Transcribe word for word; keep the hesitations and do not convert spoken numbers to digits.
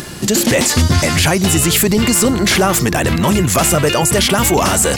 Das Bett. Entscheiden Sie sich für den gesunden Schlaf mit einem neuen Wasserbett aus der Schlafoase.